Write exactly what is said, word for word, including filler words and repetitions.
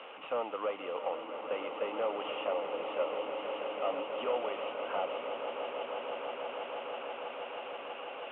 turn the radio on. They they know which channel they sell. Um, you always have